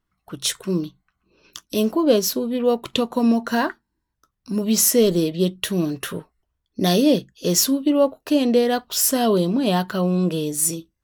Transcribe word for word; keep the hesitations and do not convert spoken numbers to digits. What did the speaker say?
ku kikumi. Enkuba esuubirwa okutokomoka mu biseera eby'ettuntu, naye esuubirwa okukendeera ku ssaawa emu ey'akawungeezi.